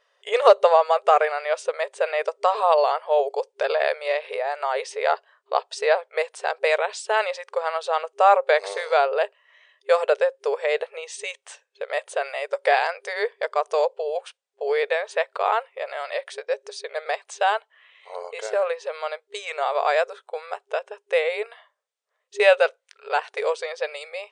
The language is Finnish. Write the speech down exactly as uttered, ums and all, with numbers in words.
inhottavamman tarinan, jossa metsänneito tahallaan houkuttelee miehiä ja naisia, lapsia metsään perässään. Ja sitten kun hän on saanut tarpeeksi syvälle johdatettua heidät, niin sit se metsänneito kääntyy ja katoo puuksi puiden sekaan. Ja ne on eksytetty sinne metsään. Okay. Ja se oli semmoinen piinaava ajatus, kun mä tätä tein. Sieltä lähti osin se nimi.